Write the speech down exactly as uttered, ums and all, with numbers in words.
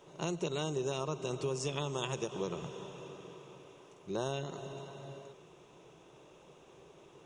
أنت الآن إذا أردت أن توزعها ما أحد يقبلها، لا